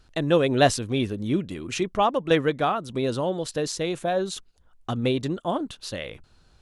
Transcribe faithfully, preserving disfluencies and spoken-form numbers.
And knowing less of me than you do, she probably regards me as almost as safe as a maiden aunt, say.